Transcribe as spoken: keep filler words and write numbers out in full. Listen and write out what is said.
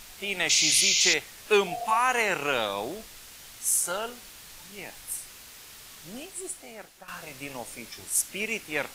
tine și zice, îmi pare rău, să-l ierți. Nu există iertare din oficiu. Spirit iertare.